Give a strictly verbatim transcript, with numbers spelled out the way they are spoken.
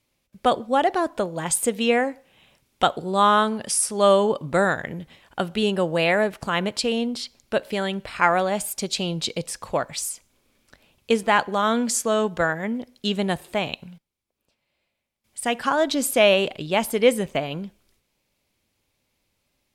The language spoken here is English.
But what about the less severe, but long, slow burn of being aware of climate change, but feeling powerless to change its course? Is that long, slow burn even a thing? Psychologists say, yes, it is a thing.